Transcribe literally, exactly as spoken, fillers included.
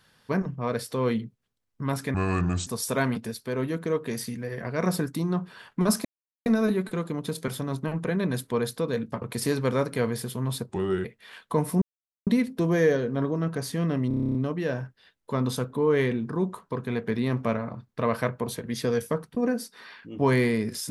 Bueno, ahora estoy más que Nada en esto. estos trámites, pero yo creo que si le agarras el tino, más que nada yo creo que muchas personas no emprenden es por esto del paro, que sí es verdad que a veces uno se Puede. puede confundir. Tuve en alguna ocasión a mi novia cuando sacó el R U C porque le pedían para trabajar por servicio de facturas, pues